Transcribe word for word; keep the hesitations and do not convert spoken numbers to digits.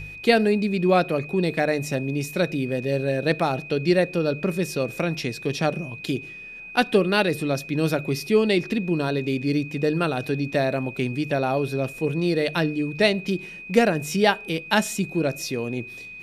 che hanno individuato alcune carenze amministrative del reparto diretto dal professor Francesco Ciarrocchi. A tornare sulla spinosa questione il Tribunale dei diritti del malato di Teramo, che invita l'A U S L a fornire agli utenti garanzia e assicurazioni.